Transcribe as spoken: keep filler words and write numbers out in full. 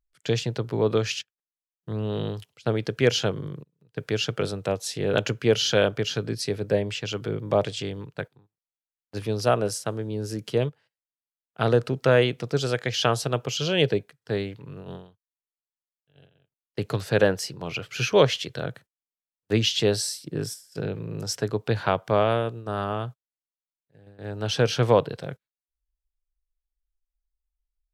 wcześniej to było dość, przynajmniej te pierwsze, te pierwsze prezentacje, znaczy pierwsze, pierwsze edycje wydaje mi się, że były bardziej tak związane z samym językiem, ale tutaj to też jest jakaś szansa na poszerzenie tej, tej, tej konferencji może w przyszłości, tak? Wyjście z, z, z tego P H P a na, na szersze wody, tak?